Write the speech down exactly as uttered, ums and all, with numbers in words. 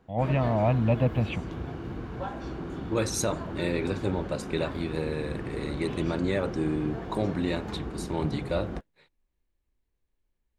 On revient à l'adaptation. Ouais, c'est ça, euh, exactement, parce qu'elle arrive, euh, euh, il y a des manières de combler un petit peu son handicap.